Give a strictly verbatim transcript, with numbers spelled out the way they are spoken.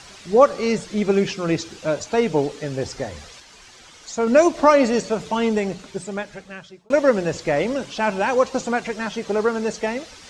What is evolutionarily st uh, stable in this game? So no prizes for finding the symmetric Nash equilibrium in this game. Shout it out. What's the symmetric Nash equilibrium in this game?